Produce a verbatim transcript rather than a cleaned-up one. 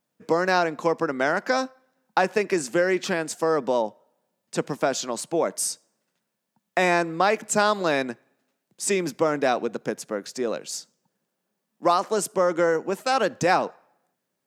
burnout in corporate America, I think is very transferable to professional sports. And Mike Tomlin seems burned out with the Pittsburgh Steelers. Roethlisberger, without a doubt,